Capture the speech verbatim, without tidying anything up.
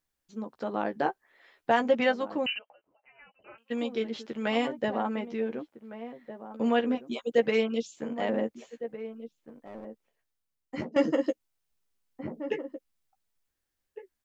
noktalarda. Ben de biraz o konuda geliştirmeye devam ediyorum. Umarım hediyemi de beğenirsin. Evet. de beğenirsin. Evet.